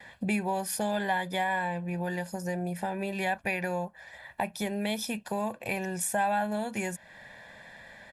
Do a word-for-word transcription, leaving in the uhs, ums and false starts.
Vivo sola ya, vivo lejos de mi familia, pero aquí en México el sábado diez